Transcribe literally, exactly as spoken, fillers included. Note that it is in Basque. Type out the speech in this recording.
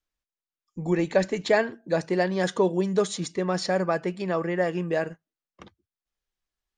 Gure ikastetxean gaztelaniazko Windows sistema zahar batekin aurrera egin behar.